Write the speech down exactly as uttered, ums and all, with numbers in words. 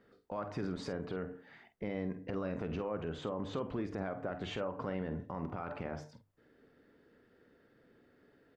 Autism Center in Atlanta, Georgia. So I'm so pleased to have Doctor Cheryl Kleiman on the podcast.